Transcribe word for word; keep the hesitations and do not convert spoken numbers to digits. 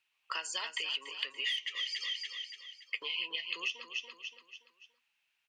казати йому тобі щось. Княгиня тужно